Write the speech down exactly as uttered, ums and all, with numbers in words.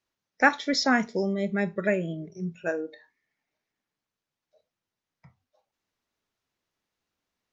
That recital made my brain implode.